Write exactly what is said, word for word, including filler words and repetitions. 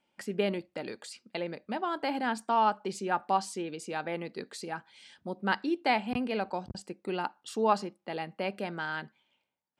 venyttelyksi. Eli me, me vaan tehdään staattisia, passiivisia venytyksiä, mutta mä itse henkilökohtaisesti kyllä suosittelen tekemään